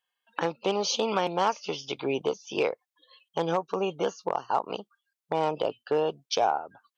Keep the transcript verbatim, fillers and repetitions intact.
I'm finishing my master's degree this year, and hopefully this will help me land a good job.